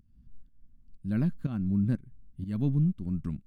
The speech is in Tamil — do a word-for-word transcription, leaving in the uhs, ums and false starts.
லளக்கான் முன்னர் எவவும் தோன்றும்.